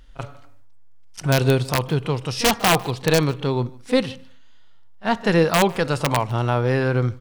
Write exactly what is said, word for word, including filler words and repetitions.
verður þá tuttugasta og sjötta ágúst, þremur dögum fyrr. Þetta er hið ágætasta mál, þannig að við erum